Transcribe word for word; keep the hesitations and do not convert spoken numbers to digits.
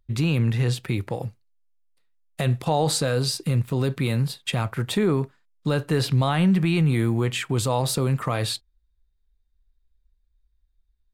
redeemed his people. And Paul says in Philippians chapter two, let this mind be in you, which was also in Christ